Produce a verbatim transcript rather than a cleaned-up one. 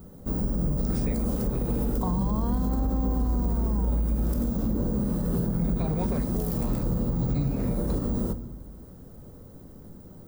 癖があって、ああ分かるごとにこう